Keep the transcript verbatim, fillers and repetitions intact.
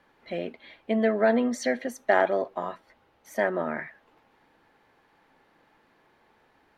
in the running surface battle off Samar.